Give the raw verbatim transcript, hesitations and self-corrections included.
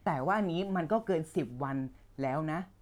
แต่ว่านี้มันก็เกินสิบวันแล้วนะ